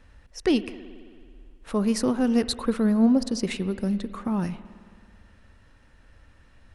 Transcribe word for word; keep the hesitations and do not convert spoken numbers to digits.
Speak, for he saw her lips quivering almost as if she were going to cry.